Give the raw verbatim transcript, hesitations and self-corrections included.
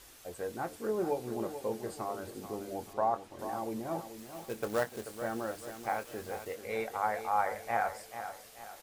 I said, and that's really what we want to focus on as we go more proximally. Now we know that the rectus femoris attaches at the A I I S